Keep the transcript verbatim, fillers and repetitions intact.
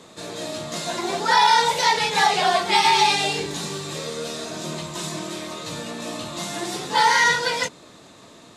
The world's gonna know your name.